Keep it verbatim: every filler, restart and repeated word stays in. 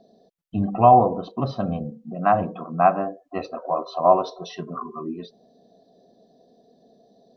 Inclou el desplaçament d'anada i tornada des de qualsevol estació de Rodalies.